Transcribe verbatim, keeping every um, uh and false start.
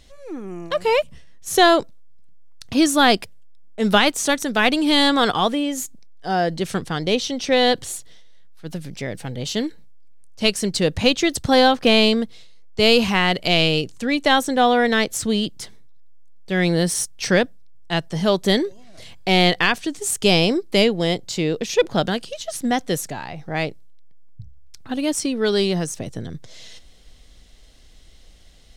Hmm. Okay. So he's like, invites, starts inviting him on all these uh, different foundation trips for the Jared Foundation. Takes him to a Patriots playoff game. They had a three thousand dollars a night suite during this trip at the Hilton. And after this game, they went to a strip club. Like, he just met this guy, right? But I guess he really has faith in him.